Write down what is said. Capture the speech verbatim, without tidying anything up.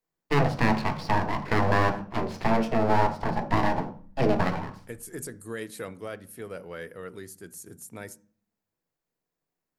And Star Trek show that I love, and Strange New Worlds does it better than anybody else. It's it's a great show. I'm glad you feel that way, or at least it's it's nice